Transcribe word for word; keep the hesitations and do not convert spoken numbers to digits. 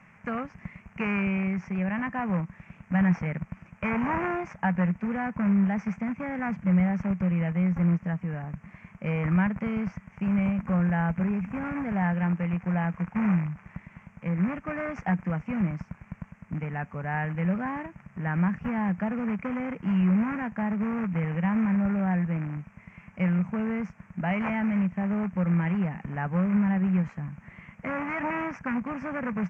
que se llevarán a cabo van a ser el lunes, apertura con la asistencia de las primeras autoridades de nuestra ciudad. El martes, cine con la proyección de la gran película Cocoon. El miércoles, actuaciones de la Coral del Hogar, la magia a cargo de Keller y humor a cargo del gran Manolo Albéniz. El jueves, baile amenizado por María, la voz maravillosa. El viernes, concurso de repostería.